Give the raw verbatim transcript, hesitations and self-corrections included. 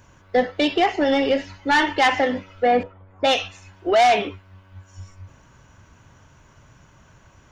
The biggest winner is Mount Gazon with six wins.